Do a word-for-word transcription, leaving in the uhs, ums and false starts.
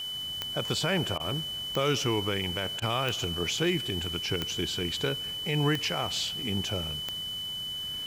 At the same time, those who are being baptised and received into the church this Easter enrich us in turn.